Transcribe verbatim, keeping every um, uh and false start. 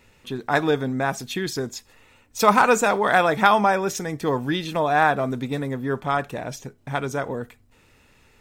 I live in Massachusetts. So how does that work? I, like, how am I listening to a regional ad on the beginning of your podcast? How does that work?